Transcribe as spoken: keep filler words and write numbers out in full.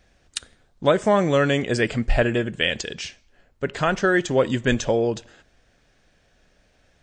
Lifelong learning is a competitive advantage, but contrary to what you've been told,